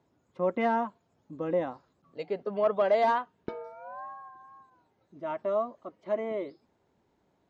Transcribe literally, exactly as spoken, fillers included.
छोटे आ बड़े आ। लेकिन तुम और बड़े आ जाटो अक्षरे